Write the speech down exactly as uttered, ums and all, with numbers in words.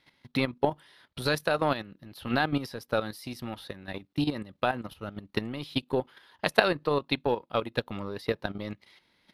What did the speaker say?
tiempo, pues ha estado en, en tsunamis, ha estado en sismos en Haití, en Nepal, no solamente en México, ha estado en todo tipo, ahorita como lo decía también